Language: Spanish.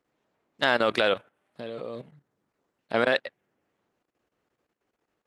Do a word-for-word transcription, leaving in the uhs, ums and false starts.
Ah, no, claro. Claro. A ver,